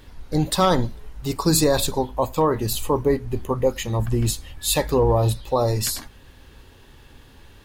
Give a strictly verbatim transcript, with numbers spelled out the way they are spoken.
In time, the ecclesiastical authorities forbade the production of these secularized plays.